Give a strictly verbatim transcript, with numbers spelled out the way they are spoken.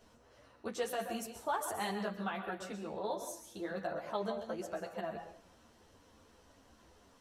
which is that these plus end of microtubules here that are held in place by the kinetic